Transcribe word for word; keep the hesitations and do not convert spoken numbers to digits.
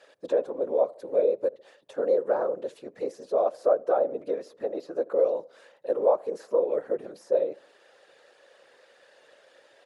The gentleman walked away, but turning around a few paces off, saw Diamond give his penny to the girl, and walking slower, heard him say,